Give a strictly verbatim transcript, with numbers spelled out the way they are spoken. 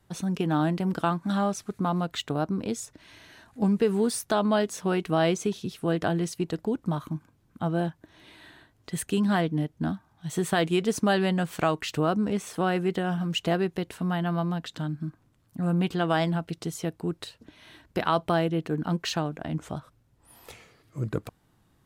Also genau in dem Krankenhaus, wo die Mama gestorben ist. Unbewusst damals, heute weiß ich, ich wollte alles wieder gut machen. Aber das ging halt nicht, ne? Es ist halt jedes Mal, wenn eine Frau gestorben ist, war ich wieder am Sterbebett von meiner Mama gestanden. Aber mittlerweile habe ich das ja gut bearbeitet und angeschaut einfach. Und der